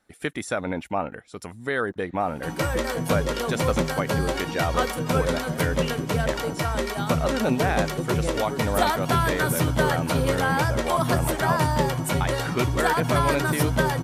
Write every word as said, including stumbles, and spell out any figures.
a fifty-seven inch monitor, so it's a very big monitor, but it just doesn't quite do a good job of recording that clarity with the cameras. But other than that, for just walking around throughout the day as I look around the room, as I walk around my house, I could wear it if I wanted to,